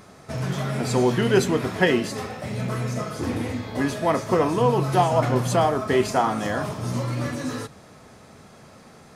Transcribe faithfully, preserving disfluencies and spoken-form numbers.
And so we'll do this with the paste. We just want to put a little dollop of solder paste on there.